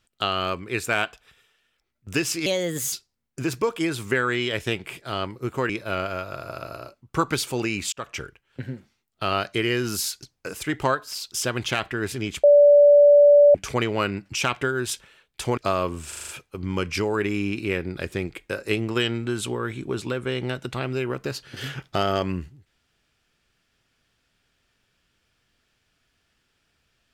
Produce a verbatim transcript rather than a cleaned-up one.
um, is that this is, is this book is very, I think, um, Ucordi, uh, purposefully structured. Mm-hmm. Uh, it is three parts, seven chapters in each, twenty-one chapters, twenty of majority in, I think, uh, England is where he was living at the time they wrote this. Mm-hmm. Um,